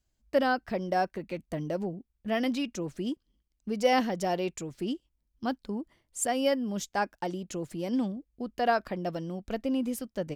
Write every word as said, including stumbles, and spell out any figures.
Uttarakhand cricket ತಂಡವು Ranji trophy, Vijay Hazare trophy ಮತ್ತು ಸೈಯದ್ ಮುಷ್ತಾಕ್ ಅಲಿ ಟ್ರೋಫಿಯನ್ನು ಉತ್ತರಾಖಂಡವನ್ನು ಪ್ರತಿನಿಧಿಸುತ್ತದೆ.